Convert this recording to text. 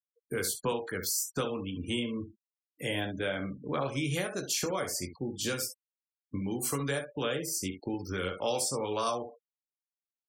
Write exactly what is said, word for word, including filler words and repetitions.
uh, spoke of stoning him. And, um, well, he had the choice. He could just move from that place. He could uh, also allow